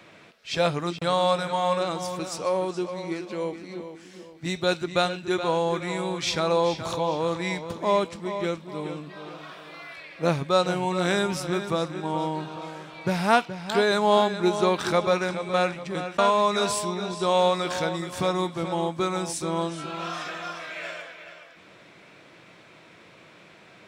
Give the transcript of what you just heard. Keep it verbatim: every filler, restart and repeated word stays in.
شهر جانمان از فساد و بی‌حجابی و بی بدبندباری و شرابخواری پاک بگردون. رهبرمون حفظ بفرما. به حق امام رضا خبر مرگ آل سودان خلیفه رو به ما برسان.